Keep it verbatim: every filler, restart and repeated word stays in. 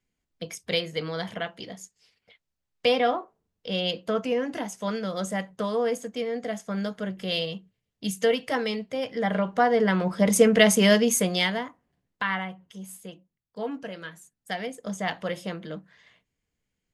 express, de modas rápidas. Pero eh, todo tiene un trasfondo, o sea, todo esto tiene un trasfondo porque históricamente la ropa de la mujer siempre ha sido diseñada para que se compre más, ¿sabes? O sea, por ejemplo,